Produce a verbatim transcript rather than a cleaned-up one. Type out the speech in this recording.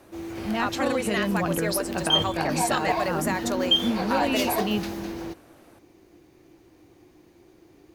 Natural uh, part of the reason Aflac was here wasn't just the healthcare summit, but it was actually uh, that it's the need